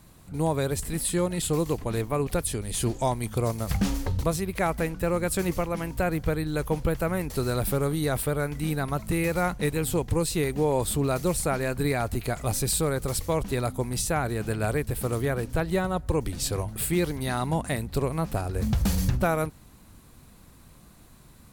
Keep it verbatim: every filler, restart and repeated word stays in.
Nuove restrizioni solo dopo le valutazioni su Omicron. Basilicata, interrogazioni parlamentari per il completamento della ferrovia Ferrandina-Matera e del suo prosieguo sulla dorsale adriatica. L'assessore ai trasporti e la commissaria della rete ferroviaria italiana probissero: firmiamo entro Natale. Taranto.